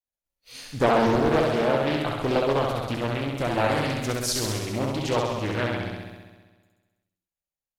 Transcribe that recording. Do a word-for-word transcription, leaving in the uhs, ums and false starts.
Da allora Gary ha collaborato attivamente alla realizzazione di molti giochi di Remy.